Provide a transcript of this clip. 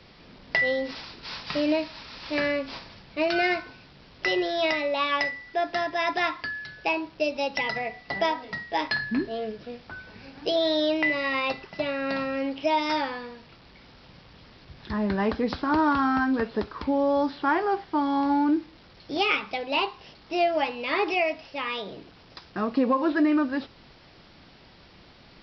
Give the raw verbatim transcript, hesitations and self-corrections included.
Dinner time. I'm not singing out loud. Ba ba ba ba. Sent to the chopper. Ba ba. Sing the song. I like your song with the cool xylophone. Yeah, so let's do another science. Okay, what was the name of this?